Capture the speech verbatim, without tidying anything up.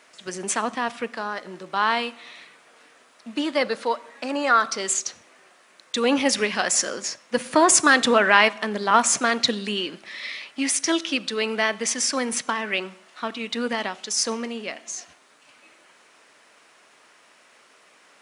It was in South Africa, in Dubai. Be there before any artist doing his rehearsals. The first man to arrive and the last man to leave. You still keep doing that. This is so inspiring. How do you do that after so many years?